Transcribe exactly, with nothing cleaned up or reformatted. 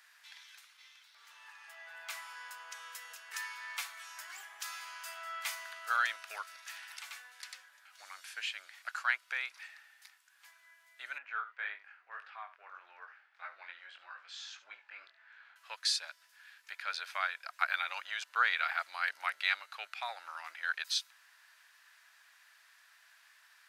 Very important when I'm fishing a crankbait, even a jerkbait or a topwater lure. I want to use more of a sweeping hook set, because if I, and I don't use braid, I have my, my Gamma Copolymer on here. It's